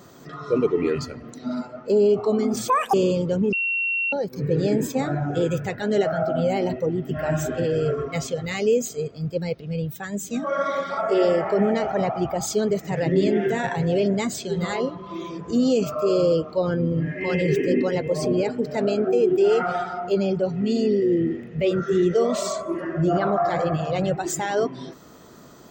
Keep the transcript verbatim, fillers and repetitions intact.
¿Cuándo comienza? Eh, comenzó en el dos mil esta experiencia, eh, destacando la continuidad de las políticas eh, nacionales eh, en tema de primera infancia, eh, con, una, con la aplicación de esta herramienta a nivel nacional y este, con, con, este, con la posibilidad justamente de, en el dos mil veintidós, digamos, en el año pasado,